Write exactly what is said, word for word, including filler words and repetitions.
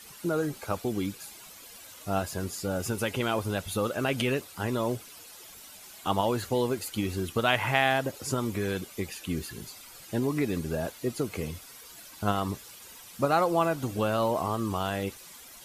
another couple weeks uh, since uh, since I came out with an episode, and I get it. I know I'm always full of excuses, but I had some good excuses, and we'll get into that. It's okay. Um, but I don't want to dwell on my